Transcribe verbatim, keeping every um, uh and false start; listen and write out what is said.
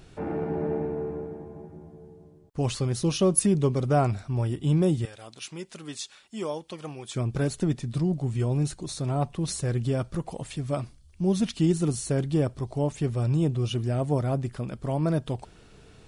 Poštovani slušalci, dobar dan. Moje ime je Radoš Mitrović i u Autogramu ću vam predstaviti drugu violinsku sonatu Sergeja Prokofjeva. Muzički izraz Sergeja Prokofjeva nije doživljavao radikalne promene tokom